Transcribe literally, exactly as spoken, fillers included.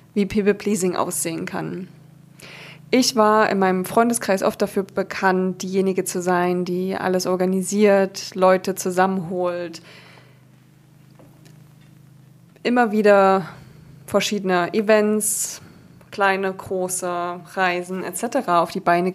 wie People-Pleasing aussehen kann. Ich war in meinem Freundeskreis oft dafür bekannt, diejenige zu sein, die alles organisiert, Leute zusammenholt, immer wieder verschiedene Events, kleine, große Reisen et cetera auf die Beine